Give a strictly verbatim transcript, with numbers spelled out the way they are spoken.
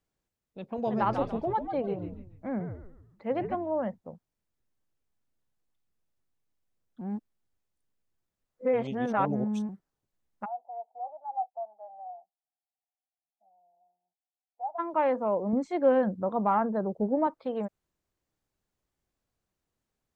그냥 근데 평범했지. 나도 조그맣지. 응. 되게 평범했어. 응. 그래서 얘기 더 난, 먹읍시다. 나한테 기억에 남았던 데는, 음, 지하상가에서 음식은 너가 말한 대로 고구마 튀김